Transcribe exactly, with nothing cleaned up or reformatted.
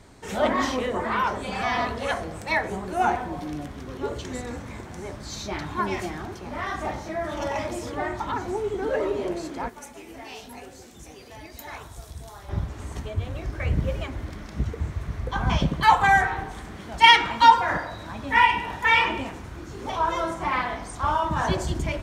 Good shoe. Wow. Yeah, that was very good. Good shoe. And it was shacking down. Get in your crate. Get in. Okay, over. Jump over. Frank, Frank. You almost had it. Almost. Did she take